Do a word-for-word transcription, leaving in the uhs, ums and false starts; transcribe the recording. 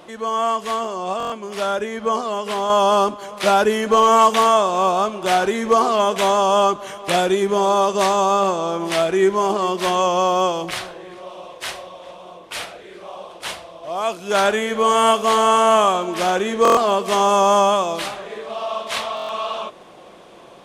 Garip ağam, garip ağam, garip ağam, garip ağam, garip ağam, garip ağam. Ah garip ağam, garip ağam.